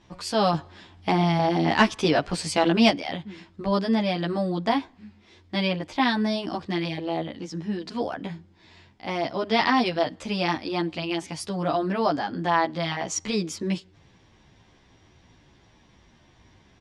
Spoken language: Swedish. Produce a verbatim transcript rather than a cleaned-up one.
också eh, aktiva på sociala medier. Mm. Både när det gäller mode, när det gäller träning och när det gäller liksom hudvård. Eh, och det är ju väl tre egentligen ganska stora områden där det sprids mycket